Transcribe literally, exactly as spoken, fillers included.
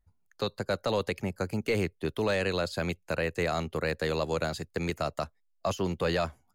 totta kai talotekniikkaakin kehittyy. Tulee erilaisia mittareita ja antureita, joilla voidaan sitten mitata asuntoja,